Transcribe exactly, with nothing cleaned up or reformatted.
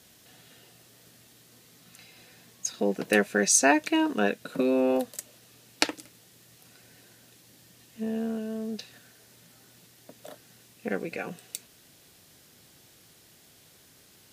Let's hold it there for a second, let it cool, and there we go.